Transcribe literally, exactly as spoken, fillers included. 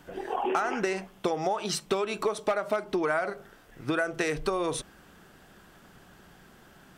Ande tomó históricos para facturar durante estos